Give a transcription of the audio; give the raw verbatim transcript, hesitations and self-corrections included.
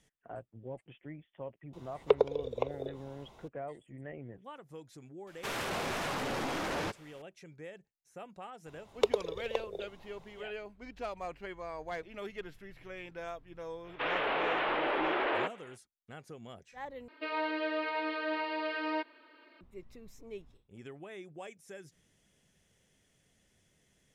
I walk the streets, talk to people, knock on doors, go in living rooms, cookouts, you name it. A lot of folks in Ward eight re-election bid, some positive. What you on the radio, W T O P radio? Yeah. We can talk about Trayvon White. You know, he get the streets cleaned up, you know. And others, not so much. I didn't... They're too sneaky. Either way, White says